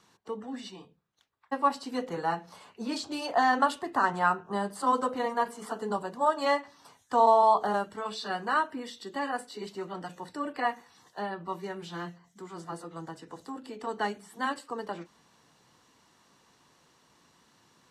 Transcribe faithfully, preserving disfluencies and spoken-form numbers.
do buzi. Właściwie tyle. Jeśli masz pytania co do pielęgnacji satynowe dłonie, to proszę napisz, czy teraz, czy jeśli oglądasz powtórkę, bo wiem, że dużo z Was oglądacie powtórki, to daj znać w komentarzu.